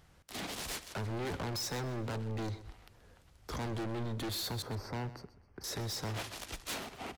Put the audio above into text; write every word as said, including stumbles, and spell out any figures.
Avenue Anselme Badbé, trente-deux mille deux cent soixante Cessin